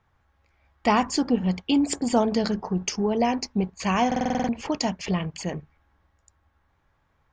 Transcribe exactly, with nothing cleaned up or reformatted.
Dazu gehört insbesondere Kulturland mit zahlreichen Futterpflanzen.